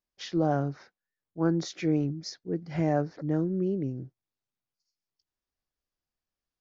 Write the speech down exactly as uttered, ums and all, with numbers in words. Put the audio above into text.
love, one's dreams would have no meaning.